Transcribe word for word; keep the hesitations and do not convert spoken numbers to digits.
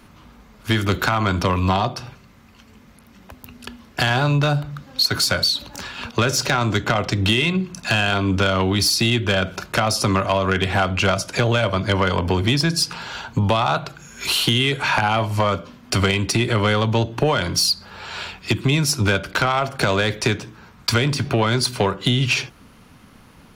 with the comment or not, and success. Let's scan the cart again, and uh, we see that customer already have just eleven available visits, but he have uh, twenty available points. It means that cart collected twenty points for each